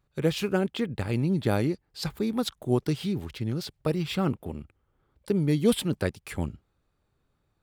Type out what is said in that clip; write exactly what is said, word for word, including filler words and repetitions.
Restaurant چہ dining جایہ صفٲیی منٛز کوتاہی وٕچھنۍ ٲس پریشان کن تہٕ مےٚ یوٚژھ نہٕ تتہ کھیوٚن۔